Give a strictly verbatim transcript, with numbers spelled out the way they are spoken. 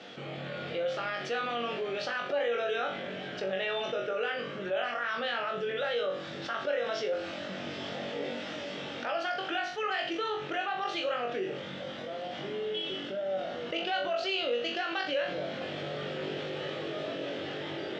Ya setengah jam mau nunggu, ya sabar ya lho ya. Jengene wong dodolan alhamdulillah rame, alhamdulillah ya. Sabar ya Mas ya. Kalau satu gelas full kayak gitu berapa porsi kurang lebih? Tiga porsi, tiga empat ya.